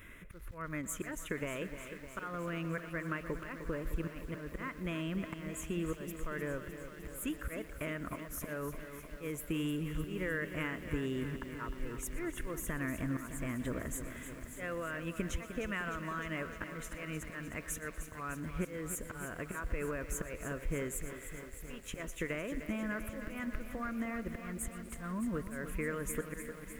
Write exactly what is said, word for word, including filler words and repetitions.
performance yesterday following Reverend Michael Beckwith. You might know that name as he was part of Secret and also is the leader at the Agape Spiritual Center in Los Angeles. So uh, you can check him out online. I understand he's got an excerpt on his uh, Agape website of his speech yesterday. And our full band performed there, the band Sing Tone, with our fearless leader,